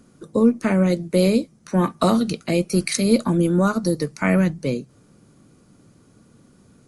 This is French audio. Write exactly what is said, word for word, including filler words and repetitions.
all pirate bay point org a été créé en mémoire de The Pirate Bay.